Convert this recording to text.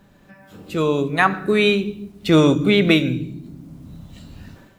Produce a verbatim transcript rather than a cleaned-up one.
trừ nham quy trừ quy bình